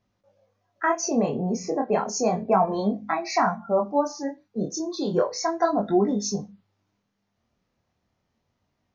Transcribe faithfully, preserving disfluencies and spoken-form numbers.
阿契美尼斯的表现表明安尚和波斯已经具有相当的独立性。